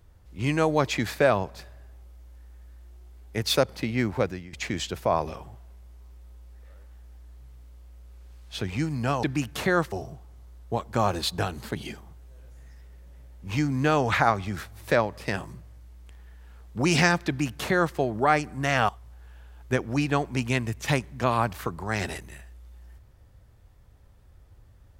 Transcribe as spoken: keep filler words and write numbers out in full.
You know what you felt. It's up to you whether you choose to follow. So you know to be careful what God has done for you. You know how you felt Him. We have to be careful right now that we don't begin to take God for granted.